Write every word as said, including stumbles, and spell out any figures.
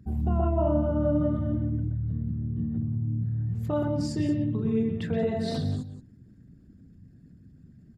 Fun, fun simply dressed.